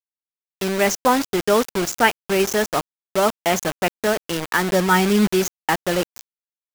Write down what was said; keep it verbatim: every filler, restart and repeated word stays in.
In response to those who cite races of birth as a factor in undermining these Catholics,